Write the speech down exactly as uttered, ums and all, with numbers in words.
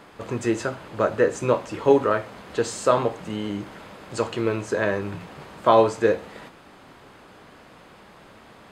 data, but that's not the whole drive, just some of the documents and files that